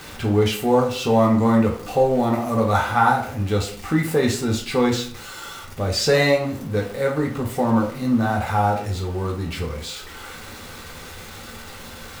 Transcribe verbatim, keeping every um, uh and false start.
to wish for. So I'm going to pull one out of a hat and just preface this choice by saying that every performer in that hat is a worthy choice.